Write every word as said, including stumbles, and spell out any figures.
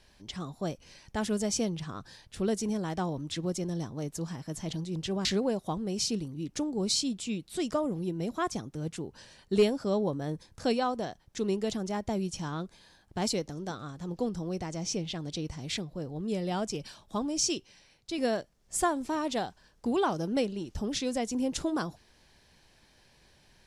演唱会，到时候在现场，除了今天来到我们直播间的两位祖海和蔡成俊之外，十位黄梅戏领域中国戏剧最高荣誉梅花奖得主，联合我们特邀的著名歌唱家戴玉强、白雪等等啊，他们共同为大家献上的这一台盛会，我们也了解黄梅戏这个散发着古老的魅力，同时又在今天充满